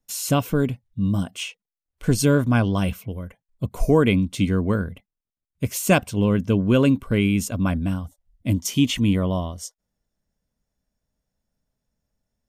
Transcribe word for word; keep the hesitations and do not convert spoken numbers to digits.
suffered much. Preserve my life, Lord, according to your word. Accept, Lord, the willing praise of my mouth, and teach me your laws.